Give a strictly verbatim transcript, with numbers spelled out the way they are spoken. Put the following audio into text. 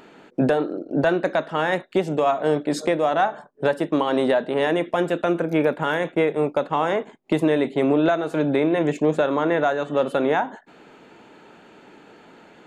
दंत कथाएं किस द्वारा किसके द्वारा रचित मानी जाती हैं, यानी पंचतंत्र की कथाएं के कथाएं किसने लिखी, मुल्ला नसरुद्दीन ने, विष्णु शर्मा ने, राजा सुदर्शन या